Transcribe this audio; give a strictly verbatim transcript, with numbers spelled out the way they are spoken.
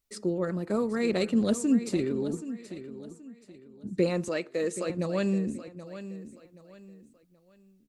school where I'm like, oh right, I can listen oh, right, to, I can listen to bands like this. Bands like no one, like no one, like no one, like no one.